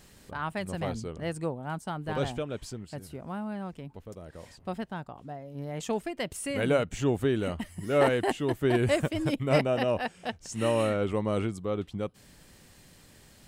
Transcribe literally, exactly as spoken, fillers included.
En fin de semaine. Ça, let's go. Rentre ça en dedans. Faudrait que je ferme la piscine aussi. Oui, oui, OK. Pas fait encore, ça. Pas fait encore. Ben, chauffer ta piscine. Mais là, elle est plus chauffée, là. Là, elle est plus chauffée. C'est fini. Non, non, non. Sinon, euh, je vais manger du beurre de pinot.